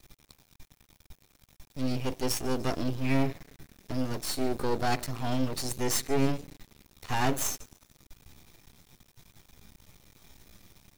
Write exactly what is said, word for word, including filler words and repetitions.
and you hit this little button here, and lets you go back to home, which is this screen, pads.